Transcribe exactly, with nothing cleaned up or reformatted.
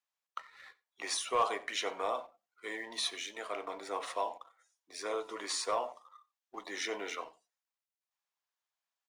Les soirées pyjama réunissent généralement des enfants, des adolescents ou des jeunes gens.